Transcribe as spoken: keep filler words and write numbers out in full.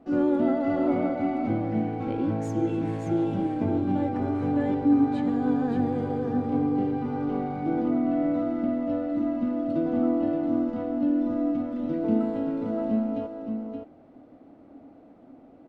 Makes me feel like a frightened child.